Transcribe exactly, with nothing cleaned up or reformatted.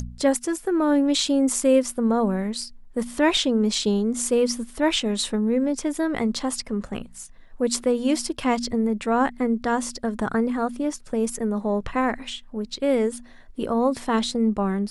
Just as the mowing machine saves the mowers, the threshing machine saves the threshers from rheumatism and chest complaints, which they used to catch in the draught and dust of the unhealthiest place in the whole parish, which is the old-fashioned barns